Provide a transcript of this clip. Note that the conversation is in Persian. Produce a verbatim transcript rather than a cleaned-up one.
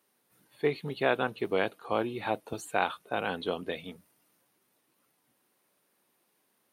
فکر میکردم که باید کاری حتی سخت‌تر انجام دهیم.